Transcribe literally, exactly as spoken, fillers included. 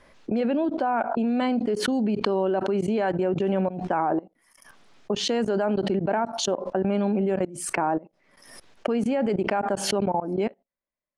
Mi è venuta in mente subito la poesia di Eugenio Montale, Ho sceso dandoti il braccio almeno un milione di scale, poesia dedicata a sua moglie,